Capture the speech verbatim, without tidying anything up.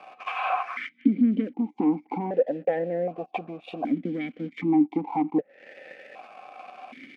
You can get the source code and binary distribution of the wrapper from my GitHub.